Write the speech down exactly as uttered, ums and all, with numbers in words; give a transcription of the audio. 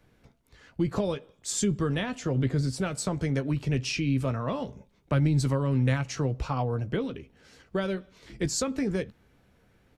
We call it supernatural because it's not something that we can achieve on our own by means of our own natural power and ability. Rather, it's something that